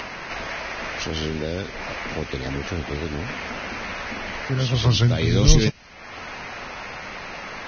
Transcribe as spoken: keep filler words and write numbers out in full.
sesenta, o tenía mucho entonces, ¿no? sesenta y dos y